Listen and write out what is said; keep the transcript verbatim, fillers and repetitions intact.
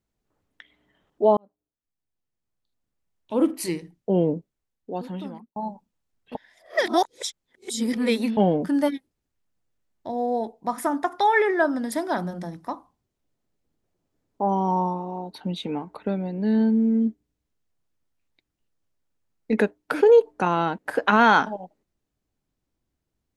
와, 어렵지? 어. 와, 잠시만. 어렵다니까. 너무 쉽지. 근데 이, 어. 근데, 어, 막상 딱 떠올리려면 생각 안 난다니까? 아, 잠시만. 그러면은, 그러니까 크니까, 크, 아, 어.